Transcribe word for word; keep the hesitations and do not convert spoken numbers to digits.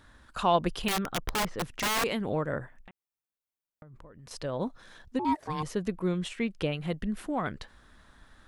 call became a place of joy and order. More important still, the nucleus of the Groom Street Gang had been formed.